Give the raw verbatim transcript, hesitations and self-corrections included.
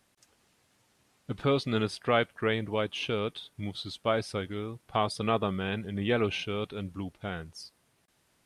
A person in a striped gray and white shirt moves his bicycle past another man in a yellow shirt and blue pants.